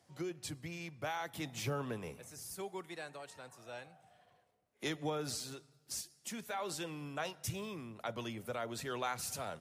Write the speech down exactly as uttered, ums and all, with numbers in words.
good to be back in Germany. Es ist so gut, wieder in Deutschland zu sein. It was twenty nineteen, I believe, that I was here last time.